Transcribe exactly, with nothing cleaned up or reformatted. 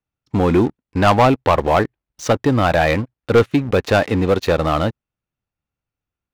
മോലു, നവാൽ പർവാൾ, സത്യനാരായൺ, റഫീഖ് ബച്ച എന്നിവർ ചേർന്നാണ്